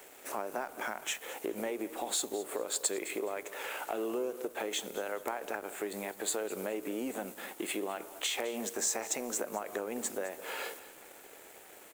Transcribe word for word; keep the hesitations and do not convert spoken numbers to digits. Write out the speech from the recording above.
via that patch, it may be possible for us to, if you like, alert the patient they're about to have a freezing episode, and maybe even, if you like, change the settings that might go into their